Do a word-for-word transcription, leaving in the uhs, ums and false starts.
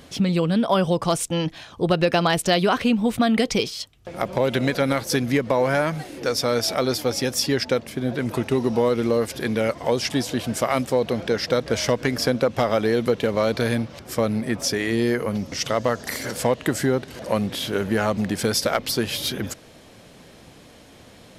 Millionen Euro kosten. Oberbürgermeister Joachim Hofmann-Göttich. Ab heute Mitternacht sind wir Bauherr. Das heißt, alles, was jetzt hier stattfindet im Kulturgebäude, läuft in der ausschließlichen Verantwortung der Stadt. Das Shoppingcenter parallel wird ja weiterhin von I C E und Strabag fortgeführt. Und wir haben die feste Absicht, im